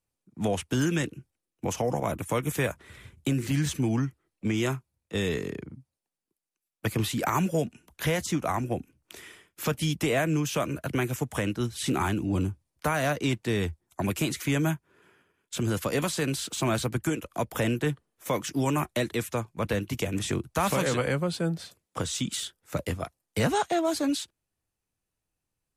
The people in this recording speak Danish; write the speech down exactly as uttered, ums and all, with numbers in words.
vores bedemænd, vores hårdarbejdende folkefærd, en lille smule mere, øh, hvad kan man sige, armrum, kreativt armrum. Fordi det er nu sådan, at man kan få printet sin egen urne. Der er et øh, amerikansk firma, som hedder Foreversense, som er altså begyndt at printe folks urner alt efter, hvordan de gerne vil se ud. Der er Forever Eversense? Præcis. Forever Ever Eversense.